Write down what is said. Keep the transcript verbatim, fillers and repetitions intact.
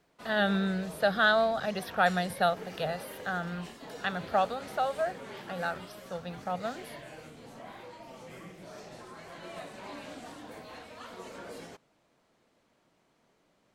Um, so how I describe myself, I guess, um, I'm a problem solver. I love solving problems.